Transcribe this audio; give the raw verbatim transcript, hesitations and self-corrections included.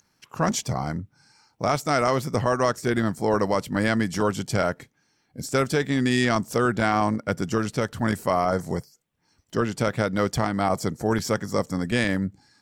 crunch time. Last night, I was at the Hard Rock Stadium in Florida watching Miami, Georgia Tech. Instead of taking a knee on third down at the Georgia Tech twenty-five, with Georgia Tech had no timeouts and forty seconds left in the game,